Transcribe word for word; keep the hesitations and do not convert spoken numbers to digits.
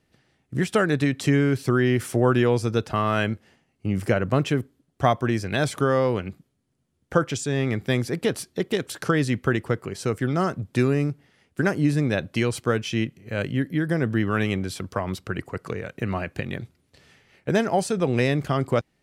If you're starting to do two, three, four deals at a time, and you've got a bunch of properties in escrow and purchasing and things, it gets it gets crazy pretty quickly. So if you're not doing, if you're not using that deal spreadsheet, uh, you're you're going to be running into some problems pretty quickly, uh, in my opinion. And then also the land conquest.